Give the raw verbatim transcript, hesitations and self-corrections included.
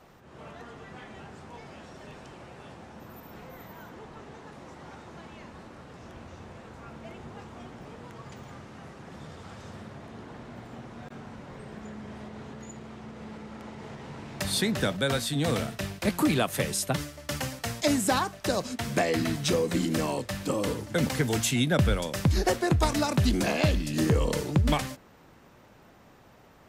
Senta, bella signora. È qui la festa? Esatto, bel giovinotto. Eh, ma che vocina però. È per parlarti meglio. Ma...